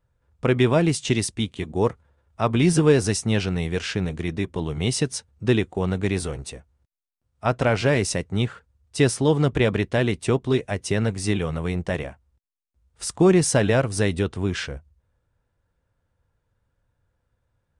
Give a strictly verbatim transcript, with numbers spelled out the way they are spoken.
пробивались через пики гор, облизывая заснеженные вершины гряды полумесяц далеко на горизонте. Отражаясь от них, те словно приобретали теплый оттенок зеленого янтаря. Вскоре соляр взойдет выше.